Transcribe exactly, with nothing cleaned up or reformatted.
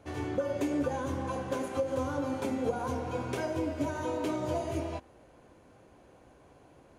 berpindah atas kemampuan engkau boleh.